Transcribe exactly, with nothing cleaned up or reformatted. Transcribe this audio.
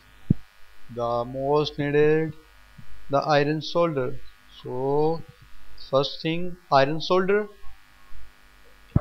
the most needed the iron solder. So first thing, iron solder.